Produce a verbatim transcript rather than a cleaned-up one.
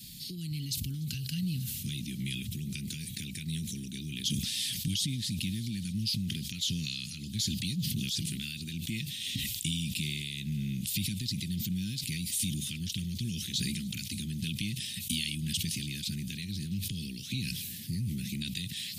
o en el espolón calcáneo. Ay, Dios mío, el espolón calcáneo, con lo que duele eso. Pues sí, si quieres le damos un repaso a, a lo que es el pie, las enfermedades del pie, y que fíjate si tiene enfermedades que hay cirujanos traumatólogos que se dedican prácticamente al pie y hay una especialidad sanitaria que se llama podología. ¿eh? Imagínate